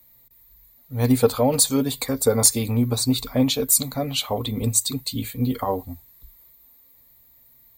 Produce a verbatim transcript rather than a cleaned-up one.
Wer die Vertrauenswürdigkeit seines Gegenübers nicht einschätzen kann, schaut ihm instinktiv in die Augen.